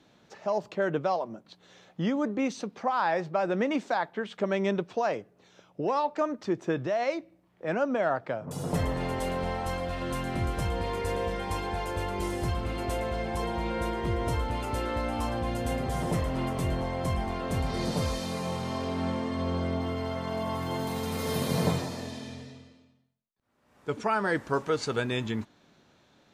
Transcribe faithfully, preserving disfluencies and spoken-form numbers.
healthcare developments. You would be surprised by the many factors coming into play. Welcome to Today in America. The primary purpose of an engine